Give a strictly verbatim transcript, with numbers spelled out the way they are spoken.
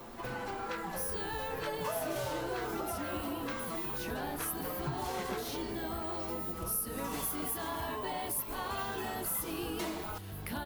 Service is our best policy.